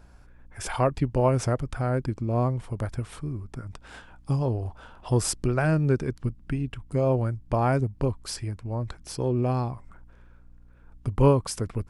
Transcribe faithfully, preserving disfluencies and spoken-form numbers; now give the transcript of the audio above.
His hearty boy's appetite did long for better food, and oh, how splendid it would be to go and buy the books he had wanted so long. The books that would